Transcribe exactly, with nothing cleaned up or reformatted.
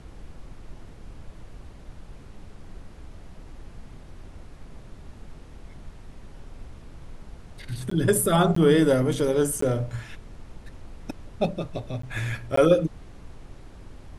لسه عنده ايه ده يا باشا؟ ده لسه.